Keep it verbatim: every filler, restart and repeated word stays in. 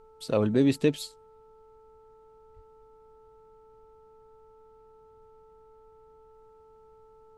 او البيبي ستيبس.